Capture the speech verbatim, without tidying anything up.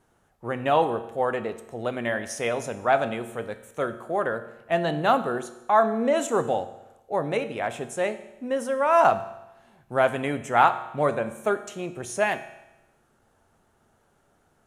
Renault reported its preliminary sales and revenue for the third quarter, and the numbers are miserable, or maybe I should say miserable. Revenue dropped more than thirteen percent.